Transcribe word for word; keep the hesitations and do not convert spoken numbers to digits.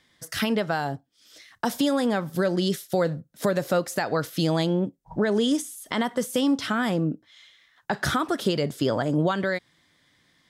It's kind of a a feeling of relief for for the folks that were feeling release. And at the same time, a complicated feeling, wondering,